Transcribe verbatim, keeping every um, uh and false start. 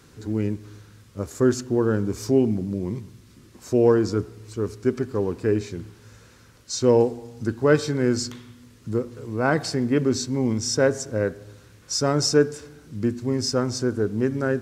between uh, first quarter and the full moon. Four is a sort of typical location. So the question is, the waxing gibbous moon sets at sunset, between sunset at midnight